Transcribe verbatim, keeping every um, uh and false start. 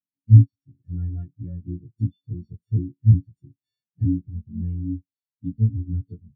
entity, and I like the idea that digital is a free entity, and you can have a name, you don't even have to